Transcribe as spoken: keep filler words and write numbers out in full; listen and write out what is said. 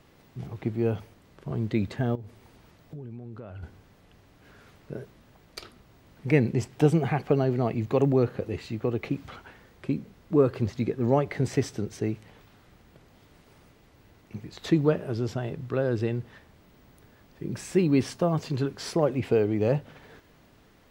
I'll give you a fine detail all in one go. But again, this doesn't happen overnight. You've got to work at this. You've got to keep keep working until you get the right consistency. If it's too wet, as I say, it blurs in. So you can see we're starting to look slightly furry there.